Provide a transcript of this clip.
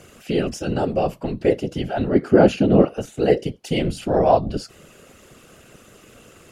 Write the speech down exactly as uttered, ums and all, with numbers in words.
fields a number of competitive and recreational athletic teams throughout the school.